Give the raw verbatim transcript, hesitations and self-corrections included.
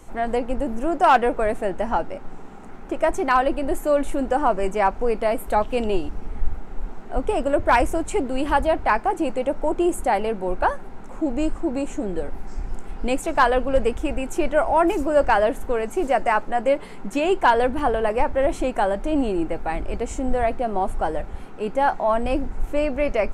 আপনাদের কিন্তু দ্রুত অর্ডার করে ফেলতে হবে, ঠিক আছে, নাহলে কিন্তু সোল শুনতে হবে যে আপু এটা স্টকে নেই। ওকে, এগুলোর প্রাইস হচ্ছে দুই হাজার টাকা, যেহেতু এটা কোটি স্টাইলের বোরকা, খুবই খুবই সুন্দর। নেক্সটের কালারগুলো দেখিয়ে দিচ্ছি, এটার অনেকগুলো কালার্স করেছি যাতে আপনাদের যেই কালার ভালো লাগে আপনারা সেই কালারটাই নিয়ে নিতে পারেন। এটা সুন্দর একটা মফ কালার, এটা অনেক ফেভারিট